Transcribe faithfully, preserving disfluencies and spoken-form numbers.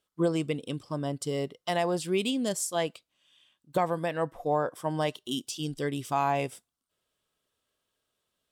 really been implemented. And I was reading this like government report from like eighteen thirty-five